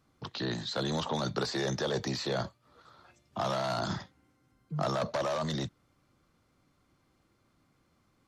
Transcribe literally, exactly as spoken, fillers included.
porque salimos con el presidente a Leticia a la, a la parada militar.